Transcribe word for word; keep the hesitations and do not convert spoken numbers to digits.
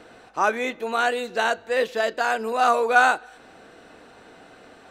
हावी तुम्हारी जात पे शैतान हुआ होगा।